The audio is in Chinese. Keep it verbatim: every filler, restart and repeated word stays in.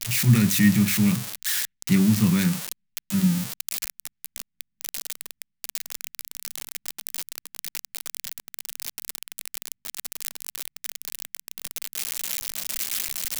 输了其实就输了，也无所谓了。嗯。